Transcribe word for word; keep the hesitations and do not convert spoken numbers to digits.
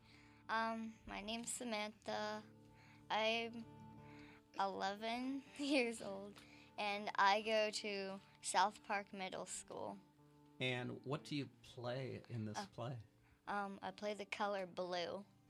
Um, my name's Samantha. I'm eleven years old, and I go to South Park Middle School. And what do you play in this uh, play? Um, I play the color blue.